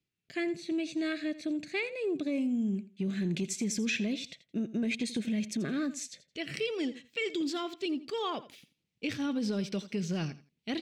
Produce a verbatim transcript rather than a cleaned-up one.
Kannst du mich nachher zum Training bringen? Johann, geht's dir so schlecht? M- möchtest du vielleicht zum Arzt? Der Himmel fällt uns auf den Kopf. Ich habe es euch doch gesagt. Er